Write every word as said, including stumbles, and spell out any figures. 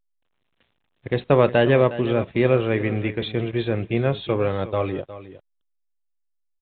Aquesta batalla va posar fi a les reivindicacions bizantines sobre Anatòlia.